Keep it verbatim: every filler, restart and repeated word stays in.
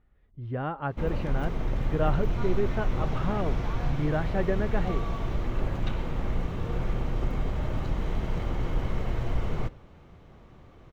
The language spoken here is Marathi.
या आकर्षणात ग्राहक सेवेचा अभाव निराशाजनक आहे.